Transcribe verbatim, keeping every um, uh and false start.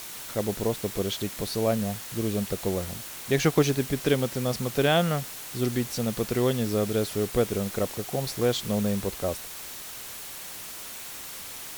або просто перешліть посилання друзям та колегам. Якщо хочете підтримати нас матеріально, зробіть це на Патреоні за адресою patreon крапка com слеш ноунеймподкаст.